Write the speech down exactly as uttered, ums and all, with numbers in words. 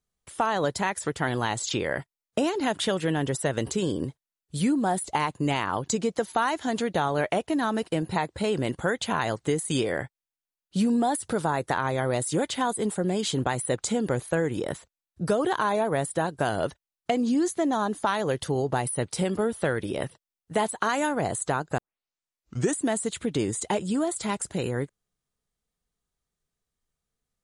file a tax return last year, and have children under seventeen, you must act now to get the five hundred dollars economic impact payment per child this year. You must provide the I R S your child's information by September thirtieth. Go to I R S dot gov and use the non-filer tool by September thirtieth. That's I R S dot gov. This message produced at U S Taxpayer